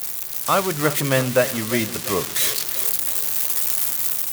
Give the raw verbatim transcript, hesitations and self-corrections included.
I would recommend that you read the book.